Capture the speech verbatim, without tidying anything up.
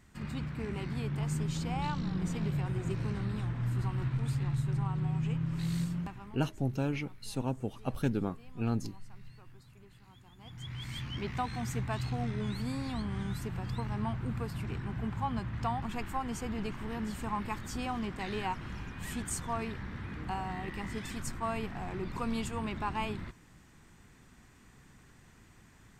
tout de suite que la vie est assez chère, mais on essaye de faire des économies en faisant nos courses et en se faisant à manger. L'arpentage sera pour après-demain, lundi. Mais tant qu'on ne sait pas trop où on vit, on ne sait pas trop vraiment où postuler. Donc on prend notre temps. À chaque fois, on essaie de découvrir différents quartiers. On est allé à Fitzroy, euh, le quartier de Fitzroy, euh, le premier jour, mais pareil.